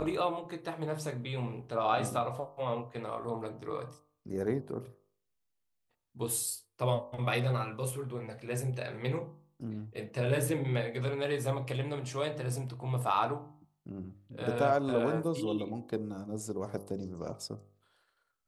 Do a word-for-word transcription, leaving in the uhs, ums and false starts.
طريقة ممكن تحمي نفسك بيهم، انت لو عايز مم. تعرفهم ممكن اقولهم لك دلوقتي. يا ريت قول. بص، طبعا بعيدا عن الباسورد وانك لازم تأمنه، مم. انت لازم جدار الناري زي ما اتكلمنا من شوية انت لازم تكون مفعله. مم. بتاع آه آه الويندوز ولا في ممكن انزل واحد تاني بيبقى احسن؟